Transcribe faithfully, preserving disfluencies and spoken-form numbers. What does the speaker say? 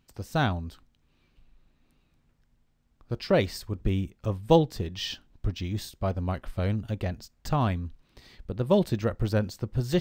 to the sound. The trace would be a voltage produced by the microphone against time, but the voltage represents the position